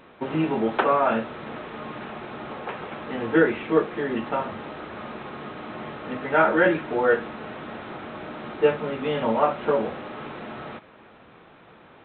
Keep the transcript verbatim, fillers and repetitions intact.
unbelievable size in a very short period of time. And if you're not ready for it, definitely be in a lot of trouble.